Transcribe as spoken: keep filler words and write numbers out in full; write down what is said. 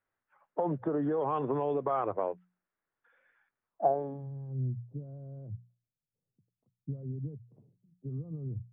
om te de Johan van Oldenbarneveld. En uh, ja, je dit, de runner